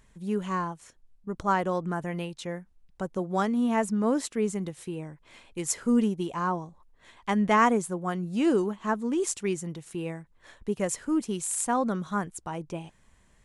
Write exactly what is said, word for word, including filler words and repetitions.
"You have," replied Old Mother Nature, "but the one he has most reason to fear is Hooty the Owl, and that is the one you have least reason to fear, because Hooty seldom hunts by day."